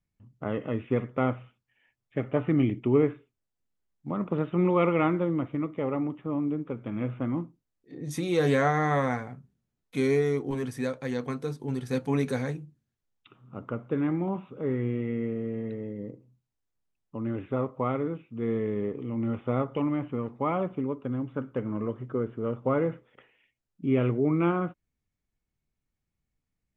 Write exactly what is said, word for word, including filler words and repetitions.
Hay, hay ciertas, ciertas similitudes. Bueno, pues es un lugar grande, me imagino que habrá mucho donde entretenerse, ¿no? Eh, Sí, allá, ¿qué universidad, allá cuántas universidades públicas hay? Acá tenemos eh, la Universidad Juárez, de la Universidad Autónoma de Ciudad Juárez, y luego tenemos el Tecnológico de Ciudad Juárez, y algunas